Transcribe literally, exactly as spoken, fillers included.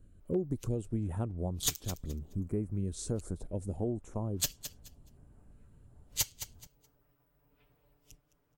Oh, because we had once a chaplain who gave me a surfeit of the whole tribe.